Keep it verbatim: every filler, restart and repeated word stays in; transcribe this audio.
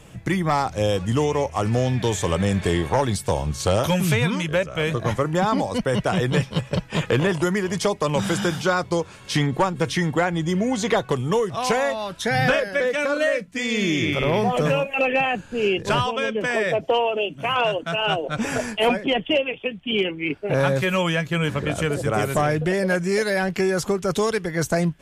Prima eh, di loro al mondo solamente i Rolling Stones. Confermi, mm-hmm. Beppe? Esatto, confermiamo. Aspetta, e nel, e nel duemiladiciotto hanno festeggiato cinquantacinque anni di musica. Con noi c'è, oh, c'è Beppe Carletti. Pronto? Buongiorno ragazzi. Ciao Beppe. Ciao, ciao. È un piacere sentirvi. Eh, anche noi, anche noi fa grazie, piacere sentirvi. Fai bene a dire anche gli ascoltatori perché stai